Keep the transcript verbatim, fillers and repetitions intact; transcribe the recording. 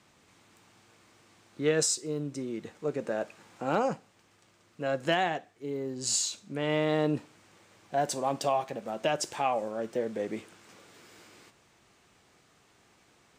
Yes, indeed. Look at that. Huh? Now that is, man, that's what I'm talking about. That's power right there, baby.